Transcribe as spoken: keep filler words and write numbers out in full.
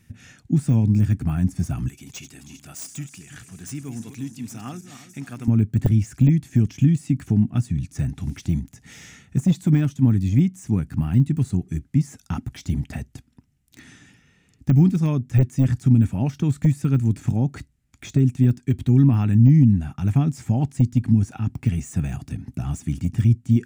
Außerordentliche Gemeindeversammlung entschieden. Das deutlich. Von den siebenhundert Leuten im Saal haben gerade einmal etwa dreißig Leute für die Schliessung vom Asylzentrum gestimmt. Es ist zum ersten Mal in der Schweiz, wo eine Gemeinde über so etwas abgestimmt hat. Der Bundesrat hat sich zu einem Vorstoss geäussert, wo die Frage gestellt wird, ob die Ulmahalle neun allenfalls vorzeitig muss abgerissen werden muss. Das will die dritte